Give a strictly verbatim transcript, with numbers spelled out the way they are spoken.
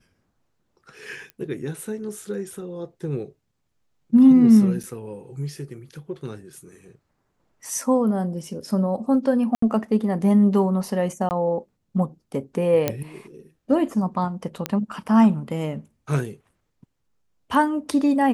なんか野菜のスライサーはあっても、うパンのスライん。サーはお店で見たことないですね。そうなんですよ。その本当に本格的な電動のスライサーを持ってて、ええ、ドイツのパンってとても硬いので、はい。パン切りナイ